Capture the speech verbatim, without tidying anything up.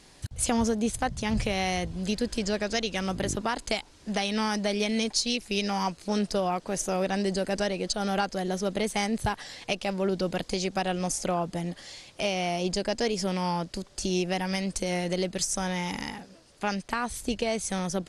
Siamo soddisfatti anche di tutti i giocatori che hanno preso parte, dai no, dagli N C fino appunto a questo grande giocatore che ci ha onorato della sua presenza e che ha voluto partecipare al nostro Open. E i giocatori sono tutti veramente delle persone fantastiche, si sono saputi